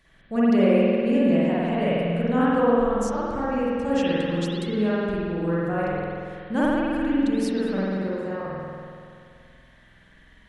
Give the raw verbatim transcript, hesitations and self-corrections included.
One day, Amelia had a headache and could not go upon some party of pleasure to which the two young people were invited. Nothing could induce her friend to go without her.